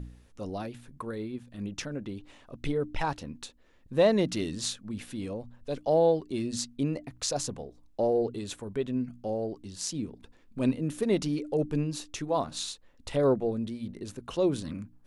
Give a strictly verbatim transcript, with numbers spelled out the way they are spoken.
The life, grave, and eternity appear patent. Then it is, we feel, that all is inaccessible, all is forbidden, all is sealed. When infinity opens to us, terrible indeed is the closing